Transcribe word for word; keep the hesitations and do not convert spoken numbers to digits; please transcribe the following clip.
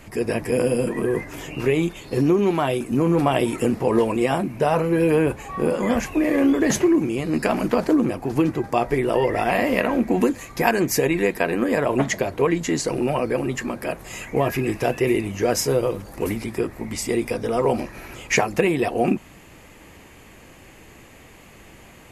Că dacă vrei, nu numai, nu numai în Polonia, dar aș spune în restul lumii, în cam în toată lumea, cuvântul papei la ora aia era un cuvânt, chiar în țările care nu erau nici catolice sau nu aveau nici măcar o afinitate religioasă, politică cu biserica de la Roma. Și al treilea om,